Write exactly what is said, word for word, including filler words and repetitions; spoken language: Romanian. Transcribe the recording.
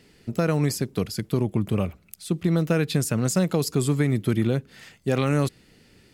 Suplimentarea unui sector, sectorul cultural. Suplimentare ce înseamnă? Înseamnă că au scăzut veniturile, iar la noi au